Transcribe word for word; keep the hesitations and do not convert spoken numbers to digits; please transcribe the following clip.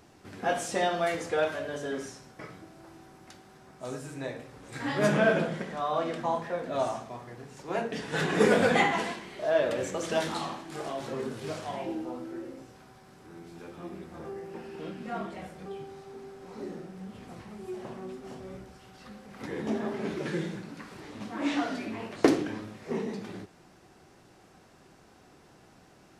That's Tim Wayne's girlfriend. This is. Oh, this is Nick. Oh, you're Paul Curtis. Oh, Paul Curtis. What? Anyways, let's go.